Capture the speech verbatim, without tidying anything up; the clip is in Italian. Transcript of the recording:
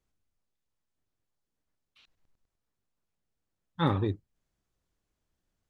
Ah, vedi.